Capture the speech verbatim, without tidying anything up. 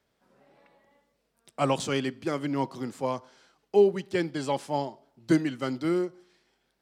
Alors soyez les bienvenus encore une fois au Week-end des enfants deux mille vingt-deux.